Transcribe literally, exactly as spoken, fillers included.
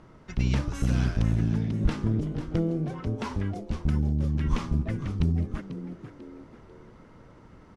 The other side.